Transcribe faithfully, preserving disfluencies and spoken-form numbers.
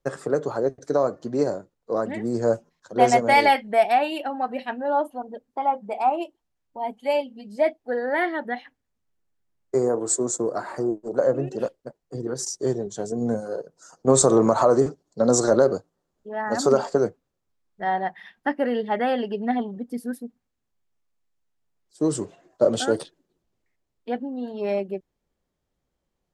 تخفيلات وحاجات كده، وهتجيبيها مم. وهتجيبيها ده خليها انا زي ما هي. ثلاث دقايق هما بيحملوا اصلا، ثلاث دقايق وهتلاقي الفيديوهات كلها ضحك. ايه يا ابو سوسو احي، لا يا بنتي، لا لا، اهدي بس اهدي، مش عايزين آه، نوصل للمرحله دي، ده ناس غلابه، يا عم، نتفضح كده. لا لا، فاكر الهدايا اللي جبناها للبت سوسو؟ سوسو، لا مش اه فاكر. يا ابني، جبت